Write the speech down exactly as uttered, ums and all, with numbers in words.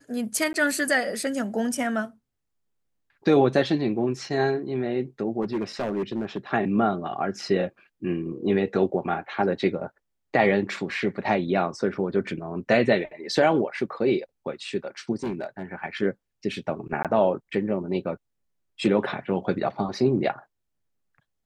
你签证是在申请工签吗？对，我在申请工签，因为德国这个效率真的是太慢了，而且，嗯，因为德国嘛，它的这个待人处事不太一样，所以说我就只能待在原地。虽然我是可以回去的、出境的，但是还是就是等拿到真正的那个居留卡之后会比较放心一点。